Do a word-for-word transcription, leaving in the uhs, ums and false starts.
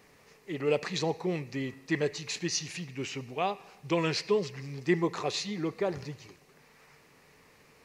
et de la prise en compte des thématiques spécifiques de ce bois dans l'instance d'une démocratie locale dédiée.